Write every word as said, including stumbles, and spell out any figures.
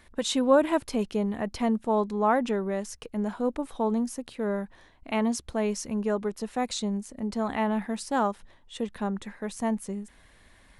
but she would have taken a tenfold larger risk in the hope of holding secure Anna's place in Gilbert's affections until Anna herself should come to her senses.